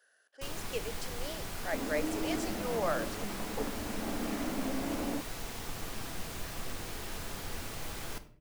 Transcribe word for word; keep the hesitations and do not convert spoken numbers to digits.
Please give it to me, cried Grace. It isn't yours.